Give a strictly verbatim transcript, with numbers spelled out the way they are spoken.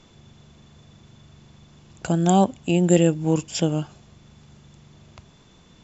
канал игоря бурцева